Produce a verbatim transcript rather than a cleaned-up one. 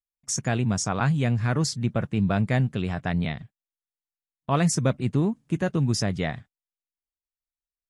sekali masalah yang harus dipertimbangkan kelihatannya. Oleh sebab itu, kita tunggu saja.